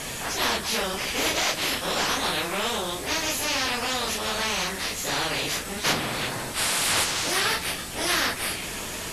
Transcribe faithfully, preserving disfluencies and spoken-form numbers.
It's not a joke. Well, I'm on a roll. Never say on a roll to a lamb. Sorry.